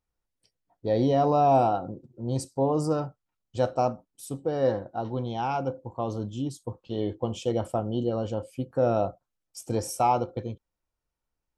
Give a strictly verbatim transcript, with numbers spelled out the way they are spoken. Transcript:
E aí ela, minha esposa, já está super agoniada por causa disso, porque quando chega a família ela já fica estressada porque tem